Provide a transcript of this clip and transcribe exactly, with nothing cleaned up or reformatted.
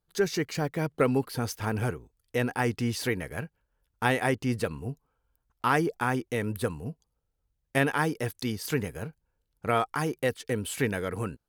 उच्च शिक्षाका प्रमुख संस्थानहरू NIT Srinagar, IIT Jammu, IIM Jammu, NIFT Srinagar र आइएचएम श्रीनगर हुन्।